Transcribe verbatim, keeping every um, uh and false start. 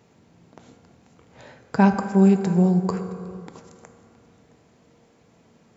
как воет волк